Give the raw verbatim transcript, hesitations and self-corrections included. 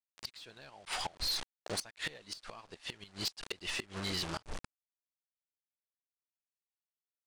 Dictionnaire en France, consacré à l'histoire des féministes et des féminismes.